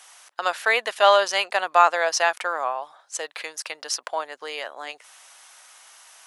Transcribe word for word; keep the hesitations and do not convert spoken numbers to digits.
"I'm afraid the fellows ain't gonna bother us after all," said Coonskin disappointedly at length.